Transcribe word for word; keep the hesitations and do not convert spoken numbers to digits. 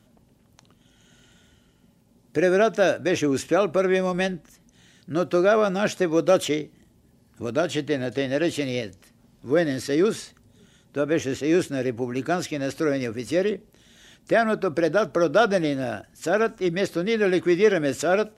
Преврата беше успял първия момент, но тогава нашите водачи, водачите на тъй нареченият военен съюз, това беше съюз на републикански настроени офицери, тяхното предат продадени на царът и вместо ние да ликвидираме царът,